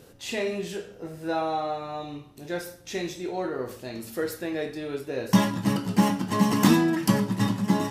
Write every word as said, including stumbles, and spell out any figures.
change the, um, just change the order of things. First thing I do is this.